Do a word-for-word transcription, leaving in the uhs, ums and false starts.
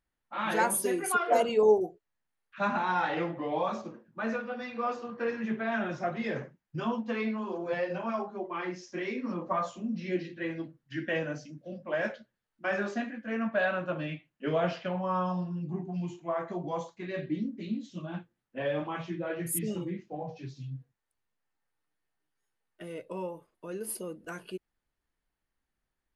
Ah, Já eu sei, superior. Haha, eu gosto, mas eu também gosto do treino de perna, sabia? Não treino, é, não é o que eu mais treino, eu faço um dia de treino de perna assim completo, mas eu sempre treino perna também. Eu acho que é uma, um grupo muscular que eu gosto, que ele é bem intenso, né? É uma atividade física Sim. bem forte, assim. É, ó, olha só, aqui